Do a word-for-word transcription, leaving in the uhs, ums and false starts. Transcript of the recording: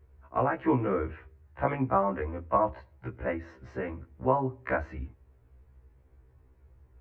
I like your nerve, coming bounding about the place saying, "Well, Gussie."